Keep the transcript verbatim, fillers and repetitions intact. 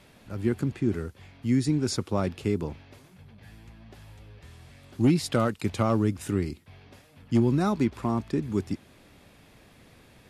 of your computer using the supplied cable. Restart Guitar Rig three. You will now be prompted with the